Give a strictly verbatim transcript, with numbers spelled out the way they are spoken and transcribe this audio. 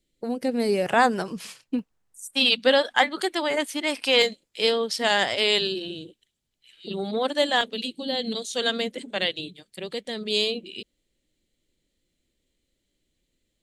como que medio random. Sí, pero algo que te voy a decir es que, eh, o sea, el, el humor de la película no solamente es para niños, creo que también